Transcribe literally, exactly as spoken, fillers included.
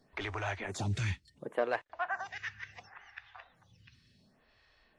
के लिए बुलाया गया जानता है? वो चल रहा है।